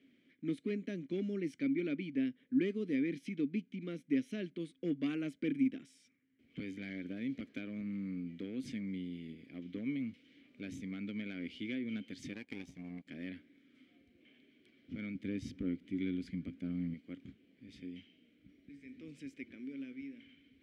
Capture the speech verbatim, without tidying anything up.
Nos cuentan cómo les cambió la vida luego de haber sido víctimas de asaltos o balas perdidas. Pues la verdad impactaron dos en mi abdomen, lastimándome la vejiga, y una tercera que lastimó mi cadera. Fueron tres proyectiles los que impactaron en mi cuerpo ese día. Desde entonces te cambió la vida.